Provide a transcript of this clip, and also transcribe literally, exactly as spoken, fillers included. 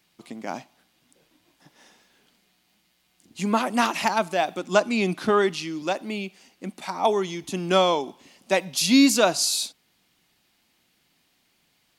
looking guy. You might not have that, but let me encourage you, let me empower you to know that Jesus